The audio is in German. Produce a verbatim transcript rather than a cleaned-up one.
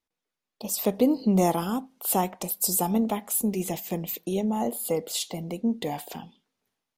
Das verbindende Rad zeigt das Zusammenwachsen dieser fünf ehemals selbstständigen Dörfer.